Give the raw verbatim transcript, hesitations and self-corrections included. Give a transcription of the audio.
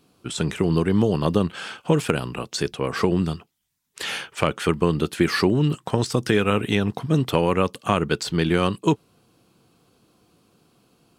tusen kronor i månaden har förändrat situationen. Fackförbundet Vision konstaterar i en kommentar att arbetsmiljön upp